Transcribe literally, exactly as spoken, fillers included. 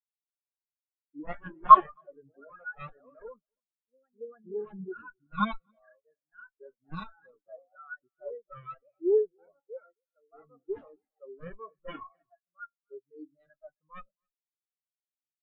Whoever knows that is born of God knows Him. Anyone who does not know does not know God, because God is in this, the love of God, the love of God was made manifest among us.